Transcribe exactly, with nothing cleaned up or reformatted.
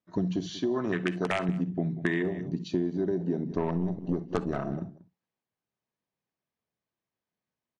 Concessioni ai veterani di Pompeo, di Cesare, di Antonio, di Ottaviano.